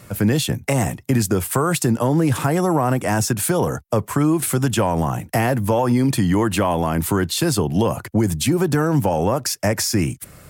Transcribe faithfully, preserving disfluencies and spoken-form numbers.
definition, and it is the first and only hyaluronic acid filler approved for the jawline. Add volume to your jawline for a chiseled look with Juvederm Volux X C.